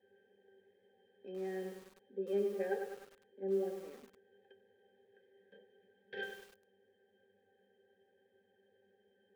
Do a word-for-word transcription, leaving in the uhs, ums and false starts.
and the end cap in one hand.